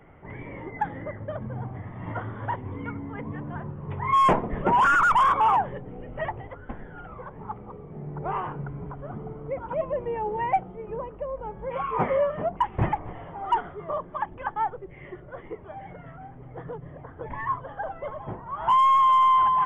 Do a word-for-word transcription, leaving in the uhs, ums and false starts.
You're giving me a wish. You let go of my bracelet. Oh my God, Lisa.